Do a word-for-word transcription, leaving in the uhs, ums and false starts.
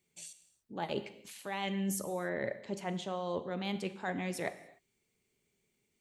like friends or potential romantic partners or